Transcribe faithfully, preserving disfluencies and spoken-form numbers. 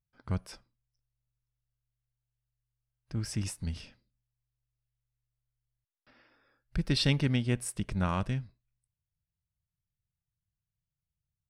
Gott, du siehst mich. Bitte schenke mir jetzt die Gnade,